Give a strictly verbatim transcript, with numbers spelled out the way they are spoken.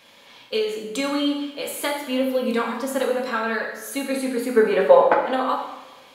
is dewy, it sets beautifully, you don't have to set it with a powder, super, super, super beautiful. And I'll